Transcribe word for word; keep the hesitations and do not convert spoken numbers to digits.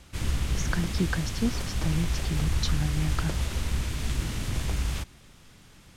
Из скольки костей состоит скелет человека?